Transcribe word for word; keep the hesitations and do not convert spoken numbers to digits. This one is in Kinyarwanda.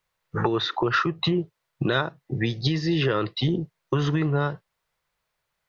Bosco Nshuti na Bigizi Gentil uzwi nka